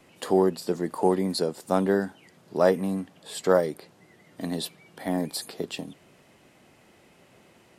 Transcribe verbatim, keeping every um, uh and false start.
towards the recordings of thunder, lightning, strike in his parents' kitchen.